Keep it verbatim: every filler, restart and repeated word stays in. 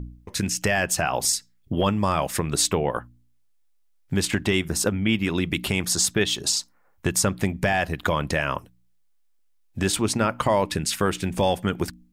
Hamilton's dad's house, one mile from the store. Mister Davis immediately became suspicious that something bad had gone down. This was not Carlton's first involvement with